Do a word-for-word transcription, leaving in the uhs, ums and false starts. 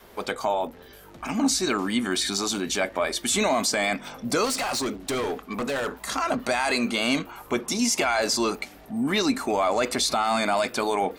what they're called. I don't want to say the Reavers because those are the Jet Bikes, but you know what I'm saying. Those guys look dope, but they're kind of bad in game. But these guys look really cool. I like their styling. I like their little